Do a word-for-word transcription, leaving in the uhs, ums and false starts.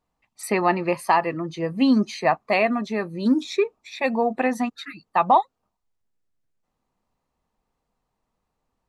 Seu aniversário é no dia vinte, até no dia vinte chegou o presente aí, tá bom?